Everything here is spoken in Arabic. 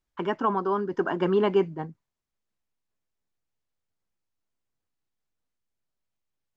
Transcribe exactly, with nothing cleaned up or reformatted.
حاجات رمضان بتبقى جميلة جدا.